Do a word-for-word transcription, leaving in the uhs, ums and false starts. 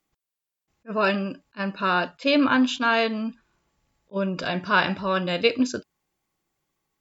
Wir wollen ein paar Themen anschneiden und ein paar empowernde Erlebnisse